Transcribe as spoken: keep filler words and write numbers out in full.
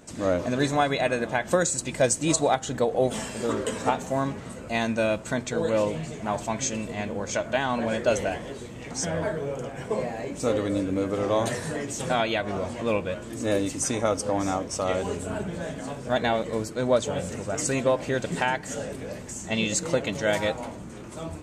Right. And the reason why we added a pack first is because these will actually go over the platform, and the printer will malfunction and or shut down when it does that. So, so do we need to move it at all? Uh, yeah, we will, a little bit. Yeah, you can see how it's going outside. Right now, it was, it was running full blast. So you go up here to pack, and you just click and drag it.